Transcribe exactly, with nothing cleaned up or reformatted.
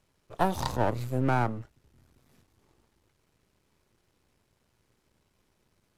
ochr fy mam.